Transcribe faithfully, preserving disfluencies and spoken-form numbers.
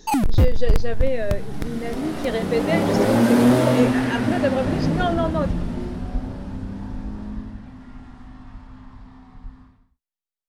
J'avais euh, une amie qui répétait justement ces mots, et après d'avoir vu, je dis non, non, non.